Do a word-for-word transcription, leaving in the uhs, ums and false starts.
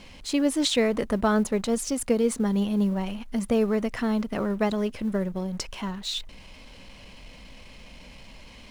She was assured that the bonds were just as good as money anyway, as they were the kind that were readily convertible into cash.